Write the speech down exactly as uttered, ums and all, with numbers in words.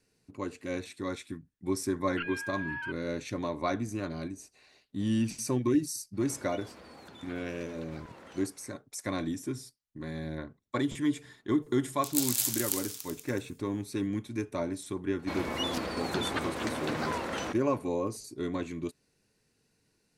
um podcast que eu acho que você vai gostar muito. É, chama Vibes em Análise. E são dois, dois caras, é, dois psica- psicanalistas. É, aparentemente, eu, eu de fato descobri agora esse podcast, então eu não sei muitos detalhes sobre a vida do- das dessas duas pessoas, mas pela voz, eu imagino